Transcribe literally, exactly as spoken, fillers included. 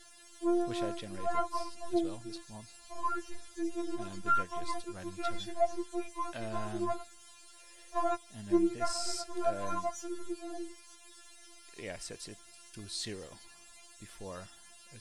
Wish I had generated as well, this command. Um, but they're just writing each other. Um, and then this um, yeah, sets it to zero before